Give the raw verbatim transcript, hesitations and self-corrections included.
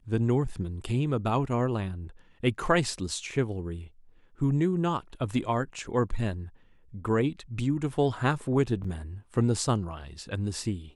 The Northmen came about our land, a Christless chivalry, who knew not of the arch or pen, great, beautiful, half-witted men from the sunrise and the sea.